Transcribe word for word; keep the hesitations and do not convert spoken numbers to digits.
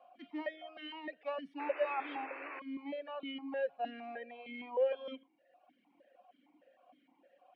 أتيناك سبعا من المثاني